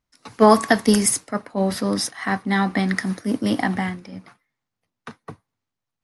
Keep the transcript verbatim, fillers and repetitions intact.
Both of these proposals have now been completely abandoned.